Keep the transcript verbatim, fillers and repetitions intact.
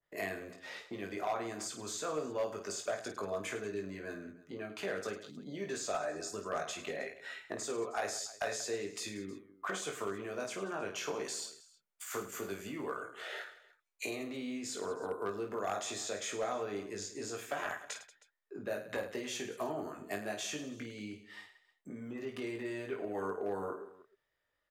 And, you know, the audience was so in love with the spectacle, I'm sure they didn't even, you know, care. It's like, you decide, is Liberace gay? And so I, I say to Christopher, you know, that's really not a choice for, for the viewer. Andy's or, or, or Liberace's sexuality is, is a fact that, that they should own, and that shouldn't be mitigated or, or